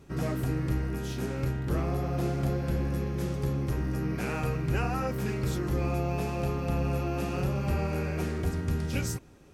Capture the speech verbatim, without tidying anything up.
My future bright, now nothing's right. Just